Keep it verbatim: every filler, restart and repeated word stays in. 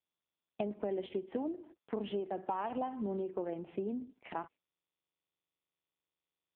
En quella stizun purscheva parla Monico Venzin crap.